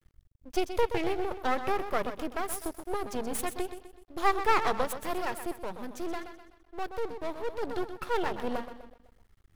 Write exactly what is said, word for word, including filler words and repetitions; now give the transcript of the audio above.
ଯେତେବେଳେ ମୁଁ ଅର୍ଡର କରିଥିବା ସୂକ୍ଷ୍ମ ଜିନିଷଟି ଭଙ୍ଗା ଅବସ୍ଥାରେ ଆସି ପହଞ୍ଚିଲା, ମୋତେ ବହୁତ ଦୁଃଖ ଲାଗିଲା।